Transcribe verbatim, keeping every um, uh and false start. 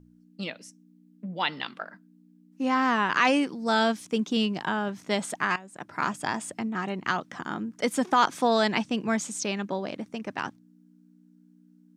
you know, one number. Yeah, I love thinking of this as a process and not an outcome. It's a thoughtful and I think more sustainable way to think about